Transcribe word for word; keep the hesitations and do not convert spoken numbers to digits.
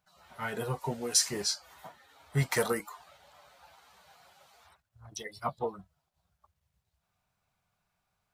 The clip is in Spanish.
A ver, eso cómo es que es. Uy, qué rico. Allá en Japón.